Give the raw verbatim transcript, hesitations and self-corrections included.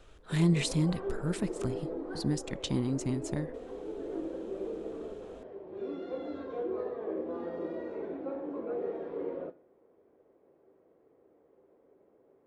I understand it perfectly, was Mister Channing's answer.